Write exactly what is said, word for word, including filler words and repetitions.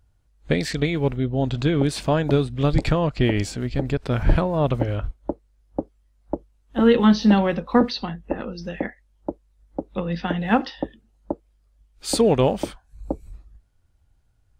Basically what we want to do is find those bloody car keys so we can get the hell out of here. Elliot wants to know where the corpse went that was there. Will we find out? Sort of.